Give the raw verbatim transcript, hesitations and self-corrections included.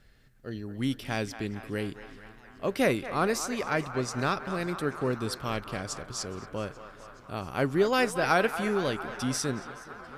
Or your week has been great. Okay, honestly, I was not planning to record this podcast episode, but uh, I realized that I had a few like decent